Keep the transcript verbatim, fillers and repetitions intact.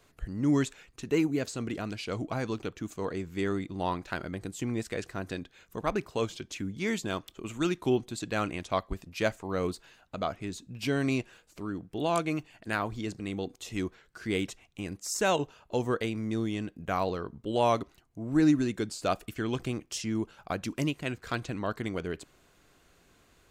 entrepreneurs. Today we have somebody on the show who I've looked up to for a very long time. I've been consuming this guy's content for probably close to two years now, so it was really cool to sit down and talk with Jeff Rose about his journey through blogging and how he has been able to create and sell over a million dollar blog. Really, really good stuff. If you're looking to uh, do any kind of content marketing, whether it's